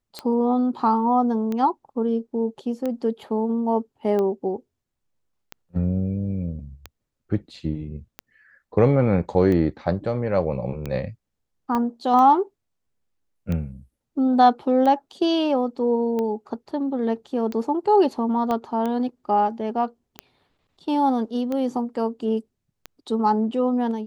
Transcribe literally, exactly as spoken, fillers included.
좋은 방어 능력, 그리고 기술도 좋은 거 배우고. 음, 그치. 그러면은 거의 단점이라고는 없네. 단점? 음, 근데 블랙키어도, 같은 블랙키어도 성격이 저마다 다르니까 내가 키우는 이브이 성격이 좀 안 좋으면은